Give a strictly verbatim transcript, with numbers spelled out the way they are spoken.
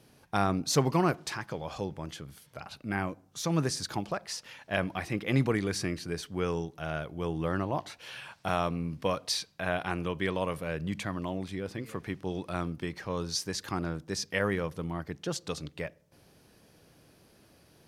Um, so we're going to tackle a whole bunch of that. Now, some of this is complex. Um, I think anybody listening to this will uh, will learn a lot, um, but uh, and there'll be a lot of uh, new terminology, I think, for people um, because this kind of this area of the market just doesn't get